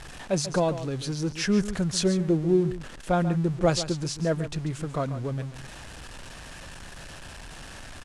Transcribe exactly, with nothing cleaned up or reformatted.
As God lives, is the truth concerning the wound found in the breast of this never-to-be-forgotten woman.